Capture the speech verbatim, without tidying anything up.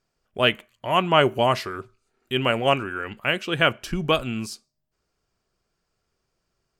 Like, on my washer in my laundry room, I actually have two buttons